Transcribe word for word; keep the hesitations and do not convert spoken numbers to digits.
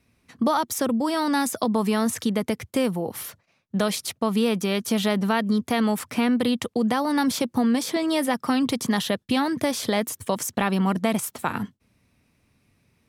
bo absorbują nas obowiązki detektywów. Dość powiedzieć, że dwa dni temu w Cambridge udało nam się pomyślnie zakończyć nasze piąte śledztwo w sprawie morderstwa.